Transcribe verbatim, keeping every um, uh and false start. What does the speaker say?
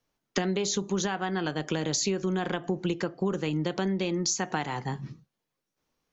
També s'oposaven a la declaració d'una república kurda independent separada.